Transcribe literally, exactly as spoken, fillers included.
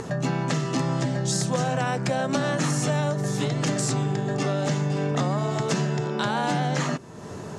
Just what I got myself into, but all I